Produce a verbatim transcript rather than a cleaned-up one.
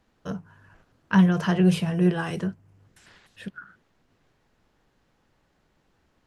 按照它这个旋律来的，是吧？